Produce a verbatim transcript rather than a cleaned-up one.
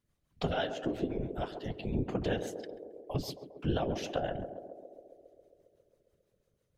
dreistufigen achteckigen Podest aus Blaustein.